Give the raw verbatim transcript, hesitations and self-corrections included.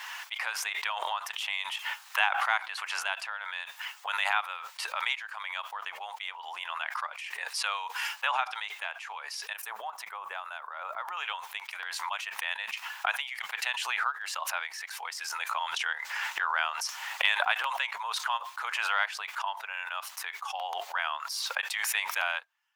because they don't want to change that practice, which is that tournament, when they have a, a major coming up where they won't be able to lean on that crutch. So they'll have to make that choice. And if they want to go down that route, I really don't think there's much advantage. I think you can potentially hurt yourself having six voices in the comms during your rounds. And I don't think most com- coaches are actually competent enough to call rounds. I do think that